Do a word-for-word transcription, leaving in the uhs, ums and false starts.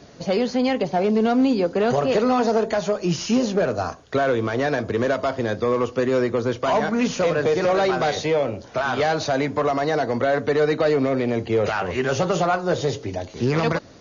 Si hay un señor que está viendo un ovni, yo creo ¿Por que... ¿Por qué no vas a hacer caso? Y si es verdad. Claro, y mañana en primera página de todos los periódicos de España ovni sobre empezó el cielo la invasión. Claro. Y al salir por la mañana a comprar el periódico hay un ovni en el kiosco. Claro, y nosotros hablando de Shakespeare aquí. Y el hombre...